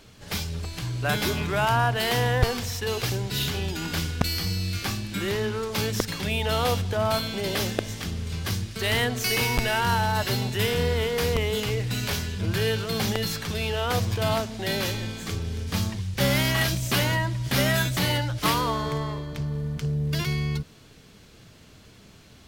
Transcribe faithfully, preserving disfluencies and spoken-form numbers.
Like a bright and silken sheen, little Miss Queen of Darkness, dancing night and day. Little Miss Queen of Darkness, dancing, dancing on.